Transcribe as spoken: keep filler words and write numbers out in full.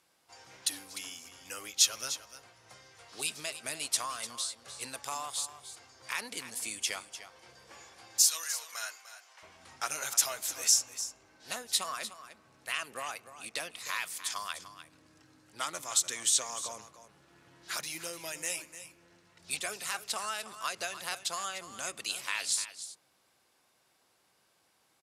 Do we know each other? We've met many times, in the past and in the future. Sorry, old man. I don't have time for this. No time? Damn right, you don't have time. None of us do, Sargon. How do you know my name? You don't have time, I don't have time, nobody has.